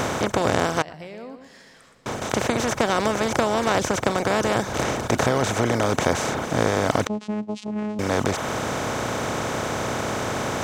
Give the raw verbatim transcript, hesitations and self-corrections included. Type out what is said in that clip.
bor jeg, har jeg have? De fysiske rammer, hvilke overvejelser skal man gøre der? Det kræver selvfølgelig noget plads. Øh, og